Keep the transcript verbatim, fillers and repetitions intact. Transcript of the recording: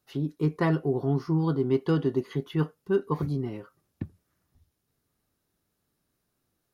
Philosophie étale au grand jour des méthodes d'écriture peu ordinaires.